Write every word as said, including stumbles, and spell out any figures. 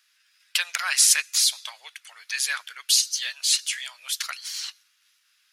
Kendra et Seth sont en route pour le désert de l'Obsidienne situé en Australie.